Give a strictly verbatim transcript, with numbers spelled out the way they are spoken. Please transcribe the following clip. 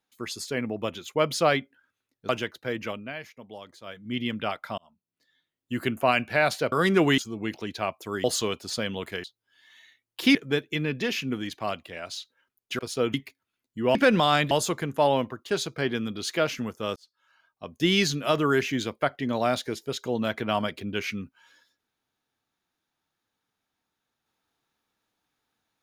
for Sustainable Budget's website, projects page on national blog site, medium dot com. You can find past episodes during the week of the weekly top three, also at the same location. Keep that in addition to these podcasts, episode week, you all keep in mind also can follow and participate in the discussion with us of these and other issues affecting Alaska's fiscal and economic condition.